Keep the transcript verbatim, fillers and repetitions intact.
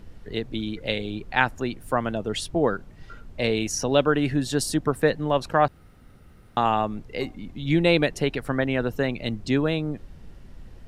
it be a athlete from another sport, a celebrity who's just super fit and loves cross, um, it, you name it, take it from any other thing, and doing